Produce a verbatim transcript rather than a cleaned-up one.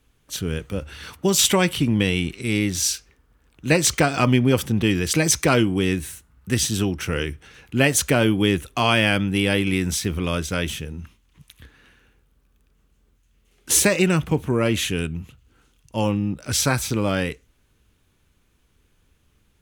to it. But what's striking me is, let's go, I mean, we often do this, let's go with, this is all true, let's go with I am the alien civilization. Setting up operation on a satellite